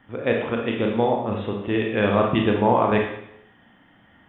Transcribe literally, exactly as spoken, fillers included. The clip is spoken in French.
peut être également sauté rapidement avec